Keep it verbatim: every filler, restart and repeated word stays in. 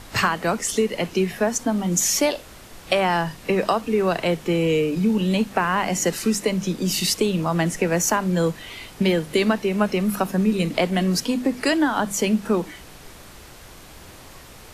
paradoks lidt, at det er først, når man selv er, øh, oplever, at øh, julen ikke bare er sat fuldstændig i system, og man skal være sammen med, med dem og dem og dem fra familien, at man måske begynder at tænke på,